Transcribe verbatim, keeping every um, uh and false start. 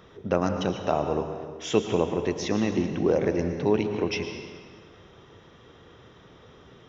davanti al tavolo, sotto la protezione dei due Redentori croci.